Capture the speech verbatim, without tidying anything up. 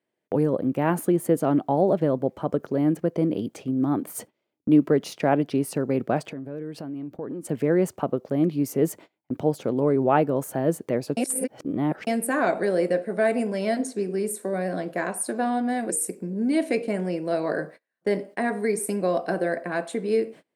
Oil and gas leases on all available public lands within eighteen months. Newbridge Strategy surveyed Western voters on the importance of various public land uses, and pollster Lori Weigel says there's a stands out really that providing land to be leased for oil and gas development was significantly lower than every single other attribute